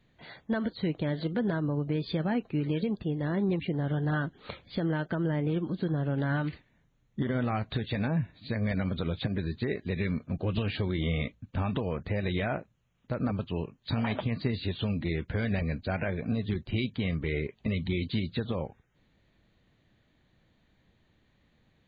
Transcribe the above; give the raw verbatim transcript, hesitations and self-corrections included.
Number two can but number will be Shaba Gulirim Tina, Nimshunarona, Shamla Kamla Lirim Uzunarona. Irala Tuchina, Sanga number two Chambiji, Lirim Gozo Showi, Tanto, Telia, that number two, Sanga Kense Shisungi, Pernang and Zara need to take in be in a gauge.